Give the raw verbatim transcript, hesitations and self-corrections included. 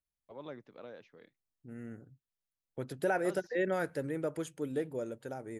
اه والله بتبقى رايقه شويه. امم كنت بتلعب ايه؟ طيب بس ايه نوع التمرين بقى؟ بوش بول ليج ولا بتلعب ايه؟